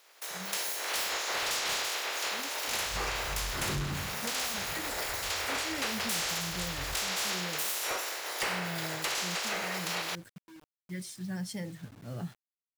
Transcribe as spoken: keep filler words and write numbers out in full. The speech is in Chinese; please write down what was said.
直接吃上现成的了。